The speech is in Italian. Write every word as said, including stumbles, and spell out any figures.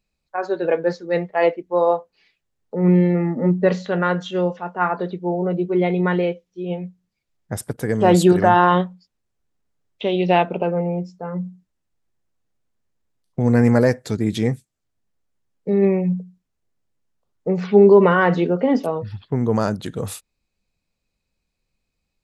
caso dovrebbe subentrare tipo un, un personaggio fatato, tipo uno di quegli animaletti Aspetta che che me lo scrivo. aiuta, che aiuta la protagonista. Un animaletto, dici? Mm, un fungo magico, che ne so. Fungo magico.